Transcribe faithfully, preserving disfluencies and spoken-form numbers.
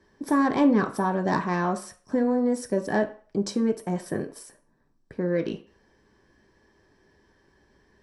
Inside and outside of that house, cleanliness goes up into its essence, purity.